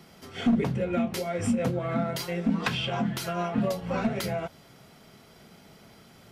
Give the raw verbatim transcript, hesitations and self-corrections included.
We tell a boy say warning shot now go fire.